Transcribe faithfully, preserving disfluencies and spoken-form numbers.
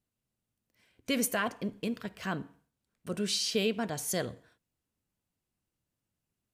Det vil starte en indre kamp, hvor du shamer dig selv.